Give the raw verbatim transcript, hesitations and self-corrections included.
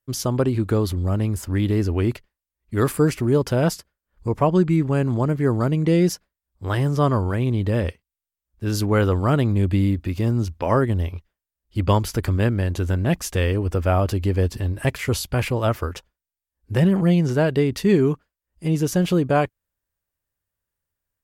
from somebody who goes running three days a week, your first real test will probably be when one of your running days lands on a rainy day. This is where the running newbie begins bargaining. He bumps the commitment to the next day with a vow to give it an extra special effort. Then it rains that day too, and he's essentially back